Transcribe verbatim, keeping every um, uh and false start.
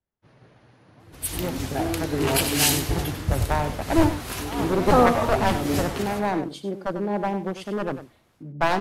Dia juga kadınlardan çocuk da vardı ama burada haklı erkek tarafından vermedi. Şimdi kadınlar ben boşanırım, ben